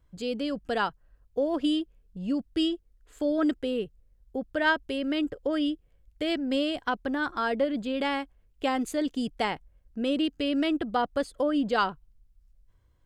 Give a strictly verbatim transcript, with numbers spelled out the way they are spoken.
जेह्दे उप्परा ओह् ही यूपी फोन पे उप्परा पेमैंट होई ते में अपना आर्डर जेह्ड़ा ऐ कैंसल कीता ऐ मेरी पेमैंट बापस होई जा।